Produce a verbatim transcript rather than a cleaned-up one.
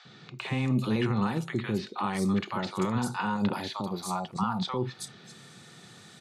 came later in life because I moved to Barcelona and I saw there was a lot of demand. So